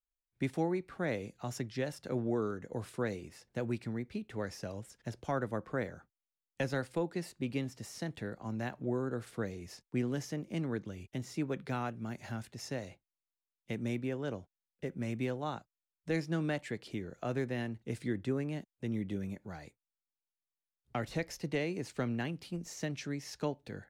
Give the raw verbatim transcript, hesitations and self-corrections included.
Before we pray, I'll suggest a word or phrase that we can repeat to ourselves as part of our prayer. As our focus begins to center on that word or phrase, we listen inwardly and see what God might have to say. It may be a little. It may be a lot. There's no metric here other than if you're doing it, then you're doing it right. Our text today is from nineteenth century sculptor